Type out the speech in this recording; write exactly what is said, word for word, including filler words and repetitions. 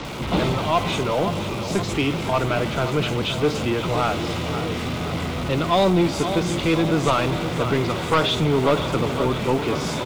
and an optional six-speed automatic transmission, which this vehicle has. An all-new sophisticated design that brings a fresh new look to the Ford Focus.